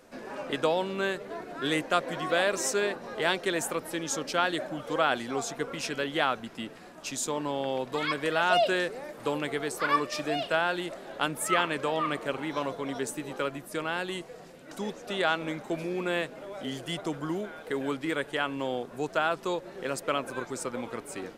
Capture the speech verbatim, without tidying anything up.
E donne, le età più diverse e anche le estrazioni sociali e culturali, lo si capisce dagli abiti. Ci sono donne velate, donne che vestono l'occidentali, anziane donne che arrivano con i vestiti tradizionali. Tutti hanno in comune il dito blu, che vuol dire che hanno votato, e la speranza per questa democrazia.